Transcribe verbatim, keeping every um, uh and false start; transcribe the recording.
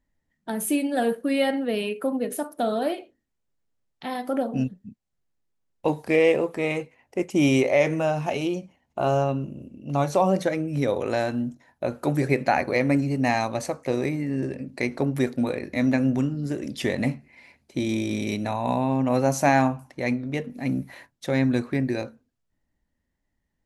Ờ, xin lời khuyên về công việc sắp tới. À, có được Ừ, không? ok, ok. Thế thì em ờ, hãy ờ, nói rõ hơn cho anh hiểu là ờ, công việc hiện tại của em đang như thế nào, và sắp tới cái công việc mà em đang muốn dự định chuyển ấy thì nó nó ra sao thì anh biết anh cho em lời khuyên được.